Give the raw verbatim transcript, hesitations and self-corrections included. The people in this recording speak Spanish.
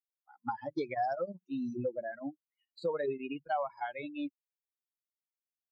más allegados y lograron sobrevivir y trabajar en